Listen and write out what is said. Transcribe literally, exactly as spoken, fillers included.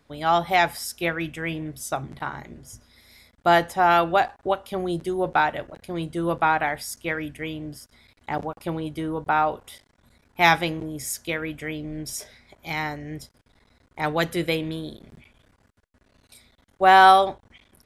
We all have scary dreams sometimes. But uh, what, what can we do about it? What can we do about our scary dreams? And what can we do about having these scary dreams? And, and what do they mean? Well,